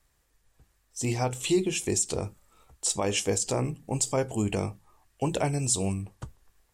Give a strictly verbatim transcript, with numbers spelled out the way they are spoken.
Sie hat vier Geschwister, zwei Schwestern und zwei Brüder und einen Sohn.